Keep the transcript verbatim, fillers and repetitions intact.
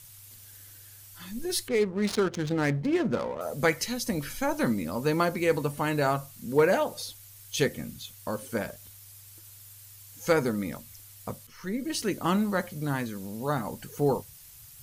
This gave researchers an idea, though. Uh, by testing feather meal, they might be able to find out what else chickens are fed. Feather meal, a previously unrecognized route for